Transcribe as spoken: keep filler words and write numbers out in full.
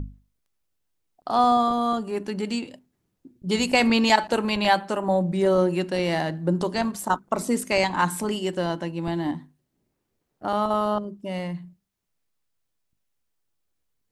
Oh gitu. Jadi jadi kayak miniatur-miniatur mobil gitu ya. Bentuknya sa- persis kayak yang asli gitu atau gimana? Oh, oke.